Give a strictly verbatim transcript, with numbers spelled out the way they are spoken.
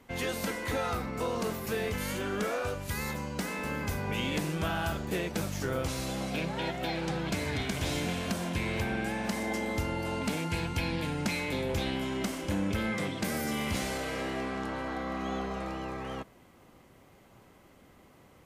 Just a couple of fixer-ups, me and my pickup truck.